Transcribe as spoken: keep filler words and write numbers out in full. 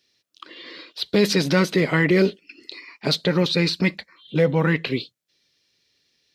Space is thus the ideal asteroseismic laboratory.